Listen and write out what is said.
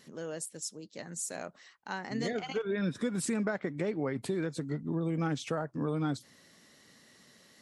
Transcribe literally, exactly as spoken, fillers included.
Lewis this weekend. So, uh, and then yeah, it's good, and it's good to see him back at Gateway too. That's a good, really nice track and really nice.